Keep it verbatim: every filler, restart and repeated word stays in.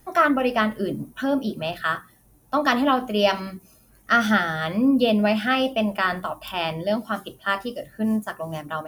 ต้องการบริการอื่นเพิ่มอีกไหมคะต้องการให้เราเตรียมอาหารเย็นไว้ให้เป็นการตอบแทนเรื่องความผิดพลาดที่เกิดขึ้นจากโรงแรมเราไหม